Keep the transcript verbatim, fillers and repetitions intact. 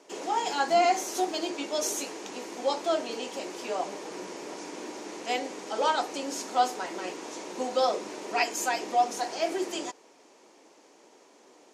Why are there so many people sick if water really can cure? Then a lot of things cross my mind. Google, right side, wrong side, everything.